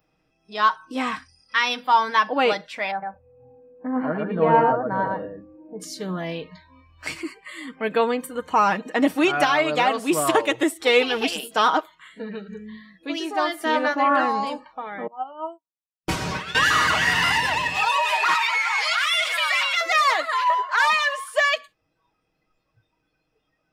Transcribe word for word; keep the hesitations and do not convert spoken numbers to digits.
Yup. Yeah. I ain't following that oh, blood trail. Uh, I don't even know yeah, what not. It's too late. We're going to the pond, and if we uh, die again, we slow. suck at this game, and we should stop. we Please just don't see another no. part. Hello?